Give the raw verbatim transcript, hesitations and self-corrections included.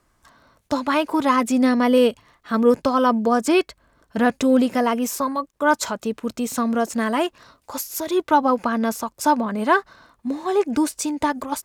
तपाईँको राजीनामाले हाम्रो तलब बजेट र टोलीका लागि समग्र क्षतिपूर्ति संरचनालाई कसरी प्रभाव पार्न सक्छ भनेर म अलिक दुश्चिन्ताग्रस्त छु।